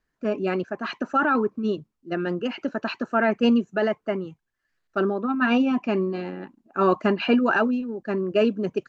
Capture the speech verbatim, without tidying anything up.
يعني فتحت فرع واتنين، لما نجحت فتحت فرع تاني في بلد تانية. فالموضوع معايا كان اه كان حلو قوي وكان جايب نتيجته.